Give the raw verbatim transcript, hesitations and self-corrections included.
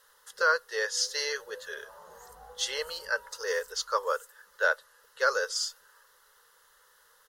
After their stay with her, Jamie and Claire discovered that Gallus